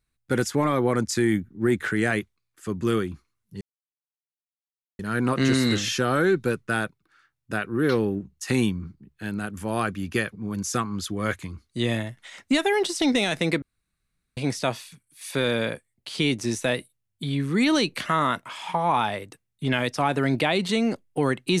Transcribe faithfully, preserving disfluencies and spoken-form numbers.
but it's what I wanted to recreate for Bluey. You know, not mm. just the show, but that that real team and that vibe you get when something's working. Yeah. The other interesting thing I think about making stuff for kids is that you really can't hide. You know, it's either engaging or it isn't.